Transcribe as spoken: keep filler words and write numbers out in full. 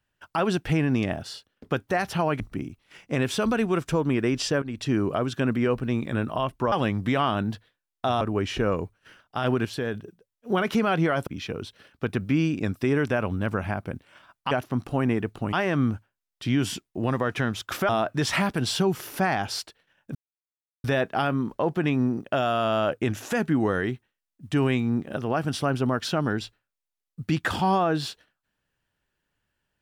I was a pain in the ass, but that's how I could be. And if somebody would have told me at age seventy-two I was going to be opening in an off-Broadway beyond a Broadway show, I would have said, when I came out here, I thought these shows, but to be in theater, that'll never happen. I got from point A to point. I am, to use one of our terms, uh, this happened so fast that I'm opening uh, in February doing uh, The Life and Slimes of Mark Summers because